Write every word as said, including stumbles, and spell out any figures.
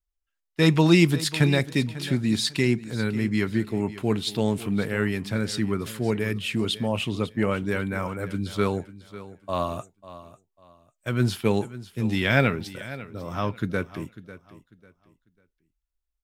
They believe it's connected to the escape and that maybe a vehicle reported stolen from the area in Tennessee where the Ford Edge. U S Marshals, F B I there now in Evansville. Uh, Evansville, Indiana is that? No, how could that be?